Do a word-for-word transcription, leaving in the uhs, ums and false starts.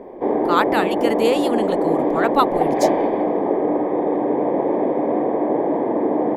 காட்ட அழிக்கிறதே இவனுங்களுக்கு ஒரு பொழப்பா போயிடுச்சு.